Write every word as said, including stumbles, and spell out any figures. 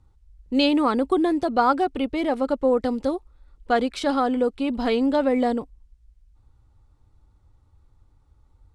నేను అనుకున్నంత బాగా ప్రిపేర్ అవ్వకపోవటంతో పరీక్ష హాలులోకి భయంగా వెళ్ళాను.